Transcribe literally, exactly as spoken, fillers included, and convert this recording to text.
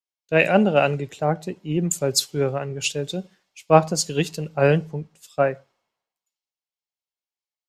Drei andere Angeklagte, ebenfalls frühere Angestellte, sprach das Gericht in allen Punkten frei.